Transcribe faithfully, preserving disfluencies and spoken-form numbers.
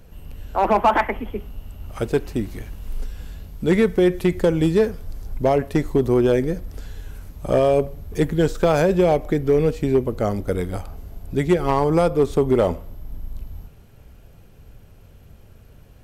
अच्छा ठीक है, देखिए पेट ठीक कर लीजिए, बाल ठीक खुद हो जाएंगे। आ, एक नुस्खा है जो आपके दोनों चीज़ों पर काम करेगा। देखिए आंवला दो सौ ग्राम,